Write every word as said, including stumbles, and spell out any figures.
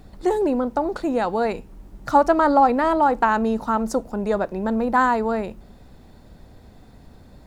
เรื่องนี้มันต้องเคลียร์เว้ยเขาจะมาลอยหน้าลอยตามีความสุขคนเดียวแบบนี้มันไม่ได้เว้ย